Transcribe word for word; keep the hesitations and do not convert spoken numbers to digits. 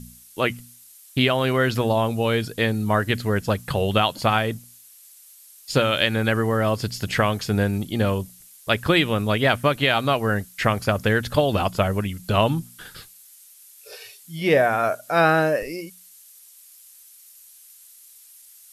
like he only wears the long boys in markets where it's like cold outside. So, and then everywhere else it's the trunks, and then, you know, like Cleveland, like, yeah, fuck yeah, I'm not wearing trunks out there. It's cold outside. What are you, dumb? Yeah. Uh,